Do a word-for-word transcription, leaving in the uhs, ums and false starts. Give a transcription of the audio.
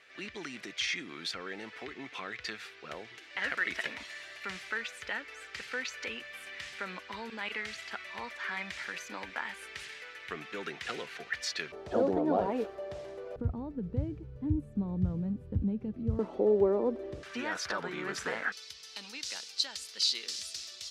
We believe that shoes are an important part of, well, everything. everything. From first steps to first dates, from all-nighters to all-time personal bests. From building pillow forts to building, building a life. life. For all the big and small moments that make up your whole world, D S W is there. And we've got just the shoes.